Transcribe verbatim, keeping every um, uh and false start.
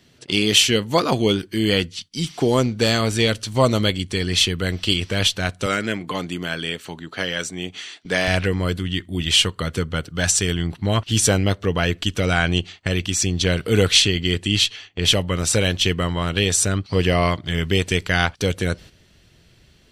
és valahol ő egy ikon, de azért van a megítélésében kétes, tehát talán nem Gandhi mellé fogjuk helyezni, de erről majd úgy, úgy is sokkal többet beszélünk ma, hiszen megpróbáljuk kitalálni Henry Kissinger örökségét is, és abban a szerencsében van részem, hogy a bé té ká történet